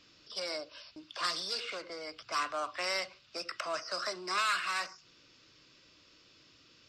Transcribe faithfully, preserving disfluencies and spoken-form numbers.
که تهیه شده که در واقع یک پاسخ نه هست